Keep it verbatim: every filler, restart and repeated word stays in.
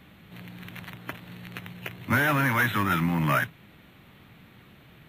Well, anyway, so there's moonlight.